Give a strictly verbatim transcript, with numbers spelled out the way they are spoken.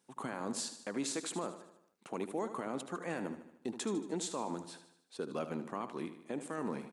crowns every six months, twenty-four crowns per annum, in two installments, said Levin promptly and firmly.